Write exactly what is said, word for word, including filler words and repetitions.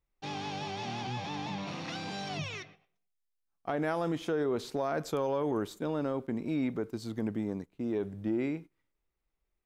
All right, now let me show you a slide solo. We're still in open E, but this is going to be in the key of D.